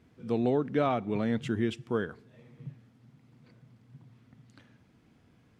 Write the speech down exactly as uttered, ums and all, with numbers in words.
the Lord God will answer his prayer.